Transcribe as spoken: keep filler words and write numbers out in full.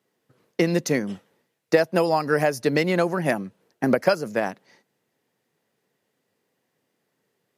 in the tomb. Death no longer has dominion over him, and because of that,